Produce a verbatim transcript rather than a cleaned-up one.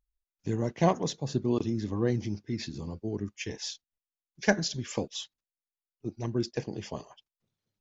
There are countless possibilities of arranging pieces on a board of chess, which happens to be false. The number is definitely finite.